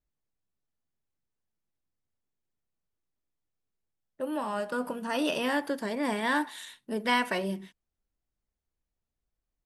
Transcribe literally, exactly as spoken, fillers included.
Đúng rồi, tôi cũng thấy vậy á, tôi thấy là á, người ta phải